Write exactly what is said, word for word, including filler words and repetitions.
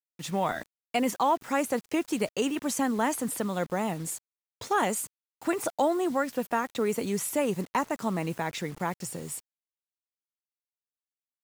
more. And is all priced at fifty to eighty percent less than similar brands. Plus, Quince only works with factories that use safe and ethical manufacturing practices.